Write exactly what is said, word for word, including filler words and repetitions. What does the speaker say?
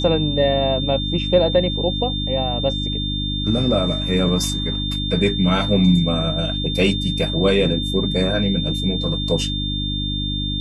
مثلا آه، ما فيش فرقة تانية في أوروبا، هي بس كده؟ لا لا لا، هي بس كده. ابتديت معاهم آه، حكايتي كهواية للفرجة يعني من ألفين وتلتاشر.